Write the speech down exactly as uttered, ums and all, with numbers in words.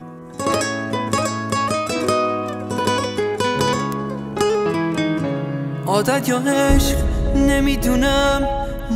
عادت یا عشق نمیدونم